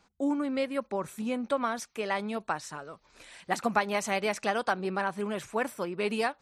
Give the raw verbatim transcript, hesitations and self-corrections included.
uno coma cinco por ciento más que el año pasado. Las compañías aéreas, claro, también van a hacer un esfuerzo. Iberia